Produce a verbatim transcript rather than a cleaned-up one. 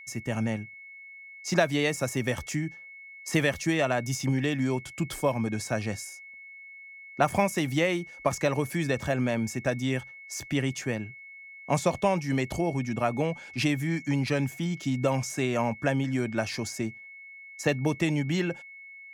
éternelle. Si la vieillesse a ses vertus, s'évertuer à la dissimuler lui ôte toute forme de sagesse. La France est vieille parce qu'elle refuse d'être elle-même, c'est-à-dire spirituelle. En sortant du métro rue du Dragon, j'ai vu une jeune fille qui dansait en plein milieu de la chaussée. Cette beauté nubile